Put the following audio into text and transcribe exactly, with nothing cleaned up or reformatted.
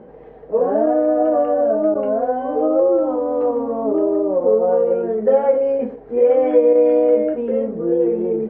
Ой, да ли степи были